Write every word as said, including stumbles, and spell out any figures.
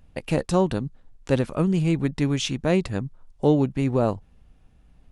Ket told him that if only he would do as she bade him, all would be well.